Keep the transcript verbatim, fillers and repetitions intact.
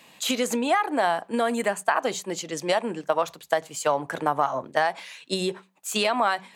чрезмерно, но недостаточно чрезмерно для того, чтобы стать веселым карнавалом, да, и тема